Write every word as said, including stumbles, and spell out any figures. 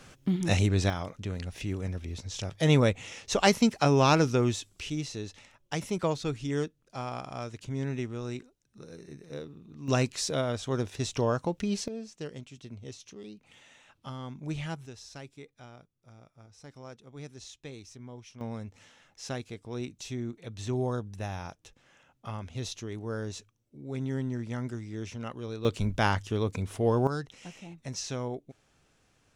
Mm-hmm. Uh, he was out doing a few interviews and stuff. Anyway, so I think a lot of those pieces, I think also here uh, the community really uh, likes uh, sort of historical pieces. They're interested in history. Um, we have the psychic, uh, uh, uh, psychological, we have the space, emotional and psychically, to absorb that um, history, whereas when you're in your younger years, you're not really looking back, you're looking forward. Okay. And so